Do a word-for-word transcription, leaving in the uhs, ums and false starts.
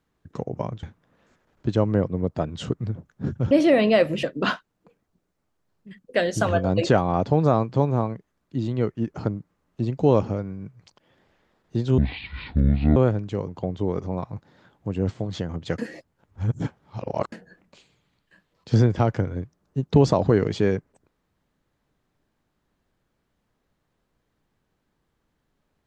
狗吧，就比较没有那么单纯的。那些人应该也不选吧？感觉上也很班都累。难讲啊。通常通常已经有一很已经过了很已经出社会很久的工作的，通常我觉得风险会比较好吧，就是他可能一多少会有一些